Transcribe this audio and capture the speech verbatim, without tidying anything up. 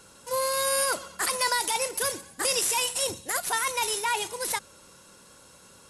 أنما غنمتم من شيء فأن لله خمسه